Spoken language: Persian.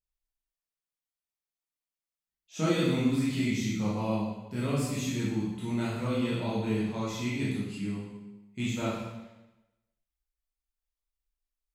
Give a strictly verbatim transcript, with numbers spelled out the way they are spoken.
شاید اون روزی که ایشیکاوا دراز کشیده بود تو نهرهای آب حاشیه توکیو هیچ وقت